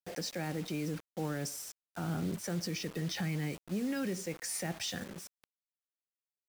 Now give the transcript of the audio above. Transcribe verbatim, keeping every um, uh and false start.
the strategies of course, um, censorship in China, you notice exceptions.